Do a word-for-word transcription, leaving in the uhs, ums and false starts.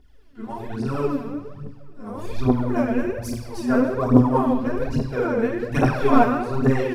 Petite littérature,